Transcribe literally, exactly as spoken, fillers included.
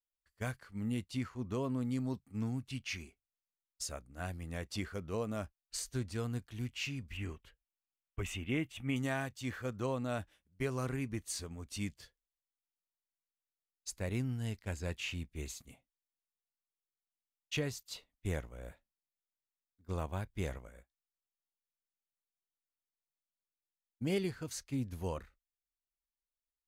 Как мне тиху дону не мутну течи? Со дна меня тихо дона студены ключи бьют. Посереть меня тихо дона белорыбица мутит. Старинные казачьи песни. Часть первая. Глава первая. Мелиховский двор.